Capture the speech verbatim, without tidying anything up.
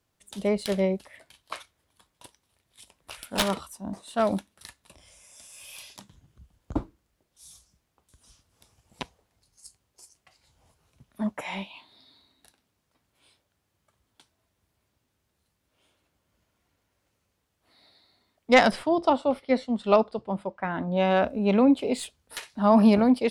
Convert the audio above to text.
deze week verwachten. Zo. Oké. Okay. Ja, het voelt alsof je soms loopt op een vulkaan. Je, je lontje is, oh, je lontje